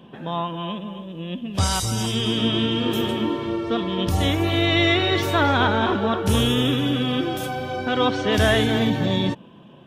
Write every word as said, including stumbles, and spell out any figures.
mong mặt xuân xí xa một rốt sẽ đây